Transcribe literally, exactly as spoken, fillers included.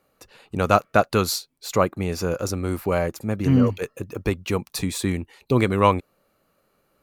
you know, that that does strike me as a as a move where it's maybe a mm. little bit a, a big jump too soon. Don't get me wrong.